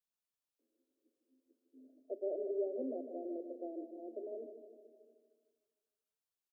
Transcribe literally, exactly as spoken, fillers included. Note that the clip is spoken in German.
Etwa um die Jahrhundertwende begann Hagemann